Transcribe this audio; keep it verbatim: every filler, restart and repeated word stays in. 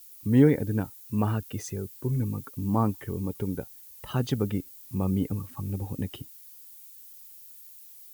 ꯃꯤꯑꯣꯏ ꯑꯗꯨꯅ ꯃꯍꯥꯛꯀꯤ ꯁꯦꯜ ꯄꯨꯝꯅꯃꯛ ꯃꯥꯡꯈ꯭ꯔꯕ ꯃꯇꯨꯡꯗ ꯊꯥꯖꯕꯒꯤ ꯃꯃꯤ ꯑꯃ ꯐꯪꯅꯕ ꯍꯣꯠꯅꯈꯤ꯫